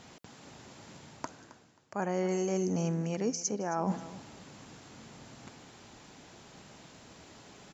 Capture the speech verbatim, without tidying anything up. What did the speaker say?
параллельные миры сериал